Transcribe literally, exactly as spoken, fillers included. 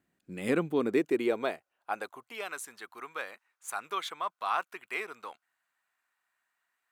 நேரம் போனதே தெரியாம அந்த குட்டி யானை செஞ்ச குறும்ப சந்தோஷமா பார்த்துக்கிட்டே இருந்தோம்.